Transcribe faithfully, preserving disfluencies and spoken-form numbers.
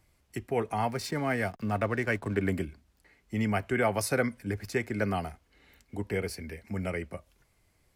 ഇപ്പോൾ ആവശ്യമായ നടപടി കൈക്കൊണ്ടില്ലെങ്കിൽ ഇനി മറ്റൊരു അവസരം ലഭിച്ചേക്കില്ലെന്നാണ് ഗുട്ടേറസിൻ്റെ മുന്നറിയിപ്പ്.